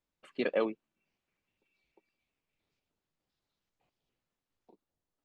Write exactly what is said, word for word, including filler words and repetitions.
كتير قوي.